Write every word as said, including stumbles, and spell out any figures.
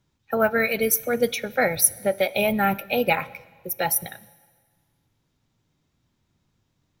However, it is for the traverse that the Eannacht Éigeach is best known.